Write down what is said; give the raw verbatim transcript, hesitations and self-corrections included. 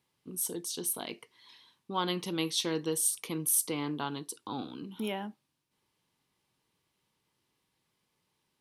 And so it's just like wanting to make sure this can stand on its own. Yeah.